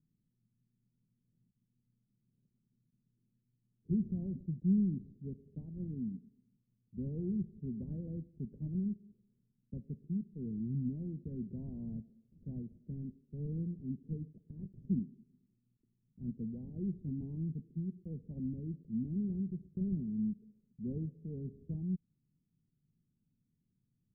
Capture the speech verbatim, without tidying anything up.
He shall seduce with flattery those who violate the covenant, but the people who know their God shall stand firm and take action. And the wise among the people shall make many understand, though for some